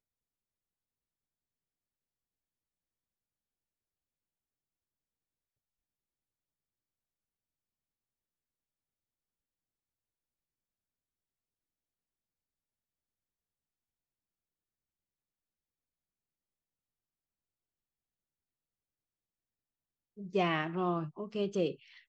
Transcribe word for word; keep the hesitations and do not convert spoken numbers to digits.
Dạ rồi, ok chị.